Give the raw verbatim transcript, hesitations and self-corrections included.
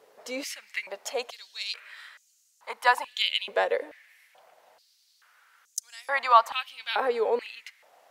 do something to take it away. It doesn't get any better. When I heard you all talking about how you only eat